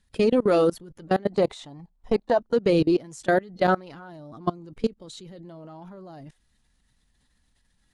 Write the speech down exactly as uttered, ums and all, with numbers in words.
Kate arose with the benediction, picked up the baby, and started down the aisle among the people she had known all her life.